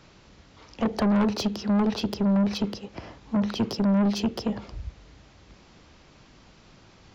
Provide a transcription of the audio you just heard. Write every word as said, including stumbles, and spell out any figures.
Это мультики, мультики, мультики, мультики, мультики.